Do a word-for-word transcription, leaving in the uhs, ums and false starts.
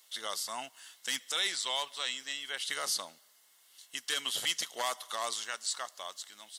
investigação, tem três óbitos ainda em investigação. E temos vinte e quatro casos já descartados, que não